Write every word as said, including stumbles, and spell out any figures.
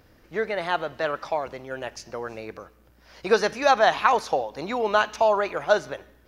you're going to have a better car than your next door neighbor. He goes, if you have a household and you will not tolerate your husband,